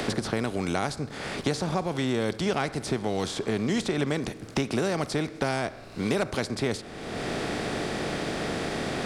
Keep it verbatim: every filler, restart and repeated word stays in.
skal træner Rune Larsen. Ja, så hopper vi øh, direkte til vores øh, nyeste element. Det glæder jeg mig til, der netop præsenteres